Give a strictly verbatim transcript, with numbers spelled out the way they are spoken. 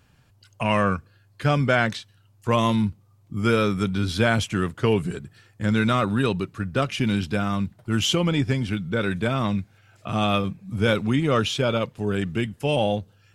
are comebacks from the the disaster of COVID, and they're not real, but production is down. There's so many things that are down uh, that we are set up for a big fall.